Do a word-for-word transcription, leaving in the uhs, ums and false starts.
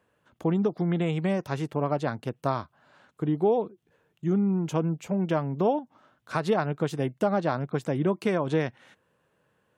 본인도 국민의힘에 다시 돌아가지 않겠다. 그리고 윤 전 총장도 가지 않을 것이다. 입당하지 않을 것이다. 이렇게 어제